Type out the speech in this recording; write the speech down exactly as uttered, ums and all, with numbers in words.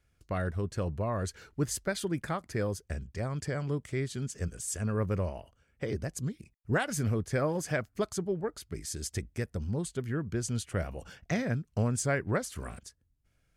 inspired hotel bars with specialty cocktails and downtown locations in the center of it all. Hey, that's me. Radisson Hotels have flexible workspaces to get the most of your business travel and on-site restaurants.